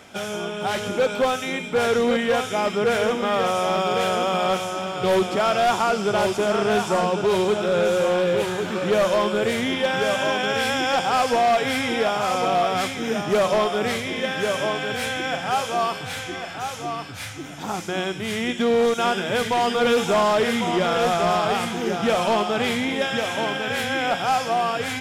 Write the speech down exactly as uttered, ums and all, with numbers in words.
حک بکنین به روی قبر من نوکر حضرت رضا بوده یه عمری هواییم یه عمری هوا همه میدونن امام رضاییم یه عمری هواییم